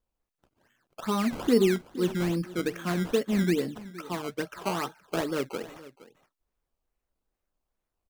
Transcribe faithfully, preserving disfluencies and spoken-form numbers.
Ponce City was named for the Kansa Indians called the Kaw by locals.